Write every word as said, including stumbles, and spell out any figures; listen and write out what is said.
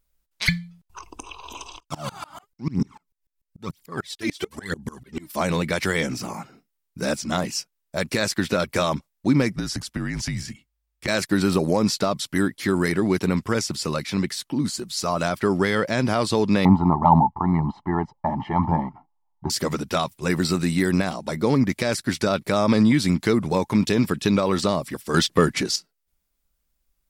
Mm. The first taste of rare bourbon you finally got your hands on. That's nice. At Caskers dot com, we make this experience easy. Caskers is a one-stop spirit curator with an impressive selection of exclusive, sought-after, rare, and household names in the realm of premium spirits and champagne. Discover the top flavors of the year now by going to Caskers dot com and using code welcome ten for ten dollars off your first purchase.